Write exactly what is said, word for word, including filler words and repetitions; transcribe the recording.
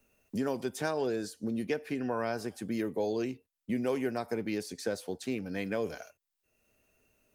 you know, the tell is when you get Peter Mrazek to be your goalie, you know you're not going to be a successful team, and they know that.